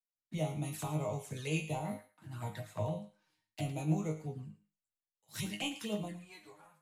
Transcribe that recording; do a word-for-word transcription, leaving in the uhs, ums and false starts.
ja, mijn vader overleed daar, een hartaanval. En mijn moeder kon op geen enkele manier door haar